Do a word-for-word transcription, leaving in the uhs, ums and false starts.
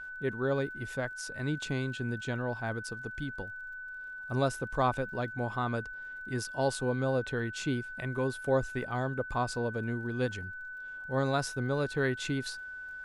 it rarely effects any change in the general habits of the people, unless the prophet, like Muhammad, is also a military chief and goes forth the armed apostle of a new religion, or unless the military chiefs